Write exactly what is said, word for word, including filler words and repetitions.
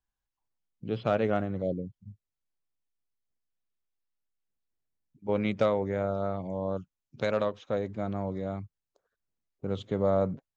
जो सारे गाने निकाले उसने। बोनीता हो गया, और पैराडॉक्स का एक गाना हो गया। फिर उसके बाद